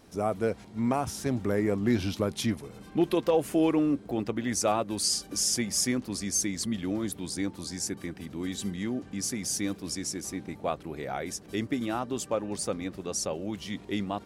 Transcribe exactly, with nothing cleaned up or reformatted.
na Assembleia Legislativa. No total foram contabilizados seiscentos e seis milhões duzentos e setenta e dois mil e seiscentos e sessenta e quatro reais empenhados para o orçamento da saúde em Mato